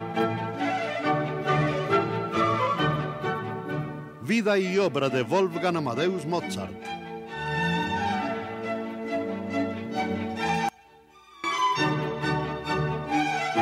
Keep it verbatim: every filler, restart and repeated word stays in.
Vida y obra de Wolfgang Amadeus Mozart.